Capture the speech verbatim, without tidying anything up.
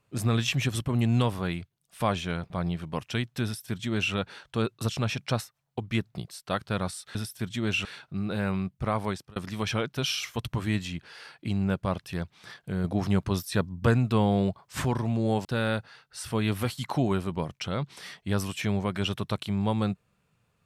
Znaleźliśmy się w zupełnie nowej fazie pani wyborczej. Ty stwierdziłeś, że to zaczyna się czas obietnic, tak? Teraz stwierdziłeś, że Prawo i Sprawiedliwość, ale też w odpowiedzi inne partie, głównie opozycja, będą formułować te swoje wehikuły wyborcze. Ja zwróciłem uwagę, że to taki moment